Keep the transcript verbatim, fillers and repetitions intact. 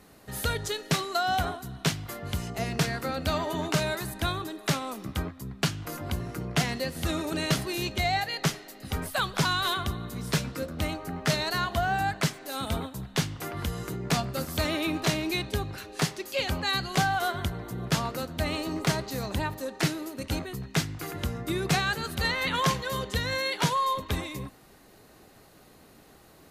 Searching for love and never know where it's coming from. And as soon as we get it, somehow we seem to think that our work is done. But the same thing it took to get that love are the things that you'll have to do to keep it. You gotta stay on your J O B.